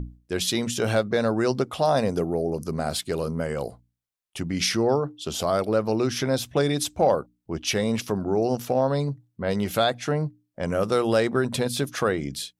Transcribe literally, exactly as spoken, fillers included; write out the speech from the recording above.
there seems to have been a real decline in the role of the masculine male. To be sure, societal evolution has played its part, with change from rural farming, manufacturing, and other labor-intensive trades.